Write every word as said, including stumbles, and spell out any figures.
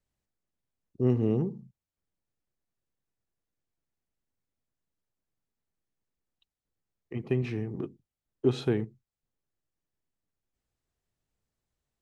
Uhum. Entendi. Eu sei.